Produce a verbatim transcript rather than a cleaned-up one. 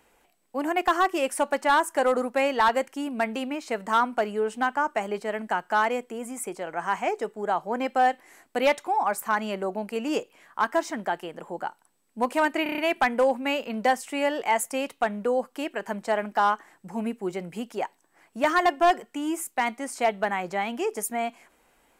उन्होंने कहा कि एक सौ पचास करोड़ रुपए लागत की मंडी में शिवधाम परियोजना का पहले चरण का कार्य तेजी से चल रहा है, जो पूरा होने पर पर्यटकों और स्थानीय लोगों के लिए आकर्षण का केंद्र होगा। मुख्यमंत्री ने पंडोह में इंडस्ट्रियल एस्टेट पंडोह के प्रथम चरण का भूमि पूजन भी किया। यहां लगभग तीस पैंतीस शेड बनाए जाएंगे, जिसमें